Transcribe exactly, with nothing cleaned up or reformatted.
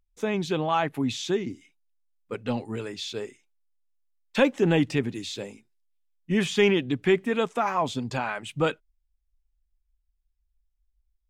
things in life we see, but don't really see. Take the nativity scene. You've seen it depicted a thousand times, but